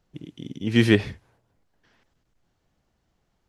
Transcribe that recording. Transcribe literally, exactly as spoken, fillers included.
e, e viver.